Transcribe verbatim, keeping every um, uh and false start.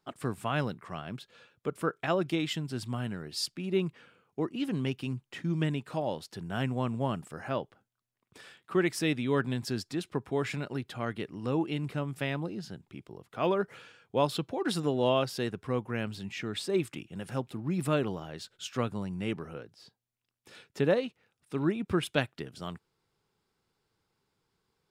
not for violent crimes, but for allegations as minor as speeding or even making too many calls to nine one one for help. Critics say the ordinances disproportionately target low-income families and people of color, while supporters of the law say the programs ensure safety and have helped revitalize struggling neighborhoods. Today, three perspectives on